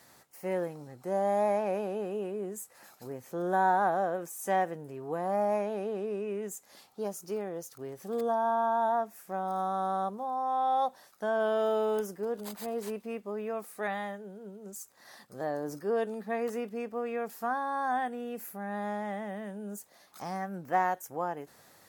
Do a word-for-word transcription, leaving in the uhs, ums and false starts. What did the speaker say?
filling the days with love seventy ways. Yes, dearest, with love from all those good and crazy people, your friends. Those good and crazy people, your funny friends. And that's what it